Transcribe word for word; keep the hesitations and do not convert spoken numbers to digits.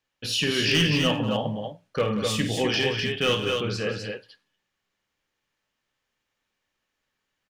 Monsieur Gilles Normand, comme subrogé tuteur de Cosette.